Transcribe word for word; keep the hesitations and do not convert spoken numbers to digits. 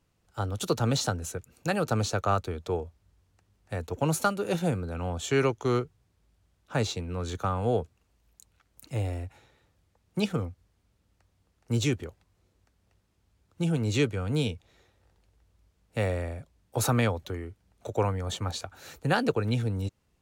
あのちょっと試したんです。何を試したかというと、えーと、このスタンド エフエム での収録配信の時間を、えー、にふんにじゅうびょうにふんにじゅうびょうに、えー、収めようという試みをしました。でなんでこれにふんに